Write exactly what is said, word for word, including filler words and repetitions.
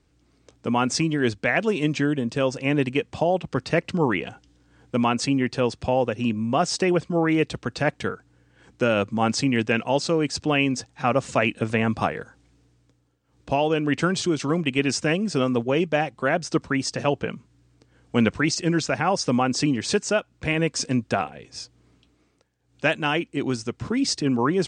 The Monsignor is badly injured and tells Anna to get Paul to protect Maria. The Monsignor tells Paul that he must stay with Maria to protect her. The Monsignor then also explains how to fight a vampire. Paul then returns to his room to get his things, and on the way back grabs the priest to help him. When the priest enters the house, the Monsignor sits up, panics, and dies. That night, it was the priest in Maria's